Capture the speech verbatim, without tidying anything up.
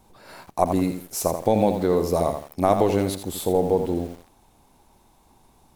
aby sa pomodlil za náboženskú slobodu